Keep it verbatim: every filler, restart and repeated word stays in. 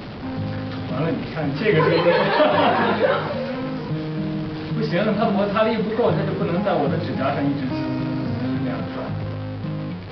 完了，你看这个就是。不行，它摩擦力不够，它就不能在我的指甲上一直滋滋滋滋这样转。